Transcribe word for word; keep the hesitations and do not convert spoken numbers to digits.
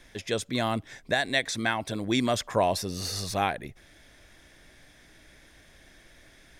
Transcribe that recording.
It's just beyond that next mountain we must cross as a society.